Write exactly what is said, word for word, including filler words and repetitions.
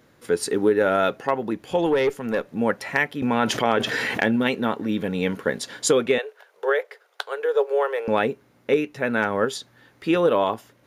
It would uh, probably pull away from the more tacky Mod Podge and might not leave any imprints. So again, brick under the warming light, eight, ten hours, peel it off,